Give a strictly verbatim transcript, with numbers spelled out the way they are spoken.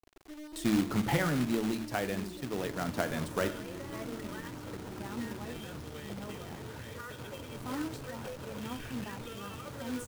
to comparing the elite tight ends to the late round tight ends, right?